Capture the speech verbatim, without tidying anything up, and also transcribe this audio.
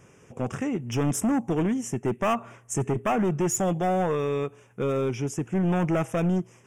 rencontré. Jon Snow, pour lui, c'était pas, c'était pas le descendant, euh, euh, je sais plus le nom de la famille,